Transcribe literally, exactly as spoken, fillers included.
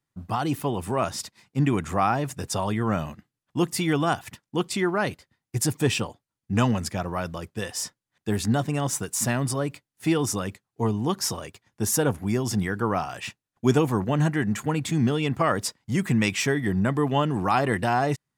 body full of rust, into a drive that's all your own. Look to your left. Look to your right. It's official. No one's got a ride like this. There's nothing else that sounds like, feels like, or looks like the set of wheels in your garage. With over one hundred twenty-two million parts, you can make sure your number one ride or die